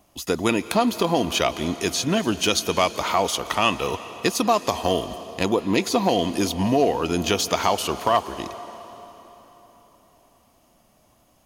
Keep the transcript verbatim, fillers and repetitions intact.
that when it comes to home shopping, it's never just about the house or condo. It's about the home. And what makes a home is more than just the house or property.